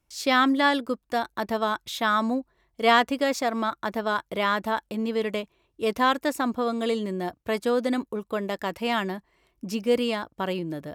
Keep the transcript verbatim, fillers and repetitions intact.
ശ്യാംലാൽ ഗുപ്ത അഥവാ ഷാമു, രാധിക ശർമ അഥവാ രാധ എന്നിവരുടെ യഥാർത്ഥ സംഭവങ്ങളിൽ നിന്ന് പ്രചോദനം ഉൾക്കൊണ്ട കഥയാണ് ജിഗരിയാ പറയുന്നത്.